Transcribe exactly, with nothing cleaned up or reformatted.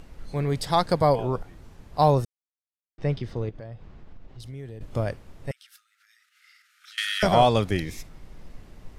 when we talk about all of, all of thank you, Felipe. He's muted, but thank you, Felipe. All of these.